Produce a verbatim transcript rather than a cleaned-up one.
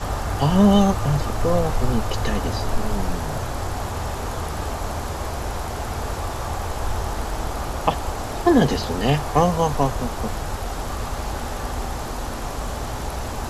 ああ、あそこは、うん、行きたいです。うん。あ、そうなんですね。ああ、はははは。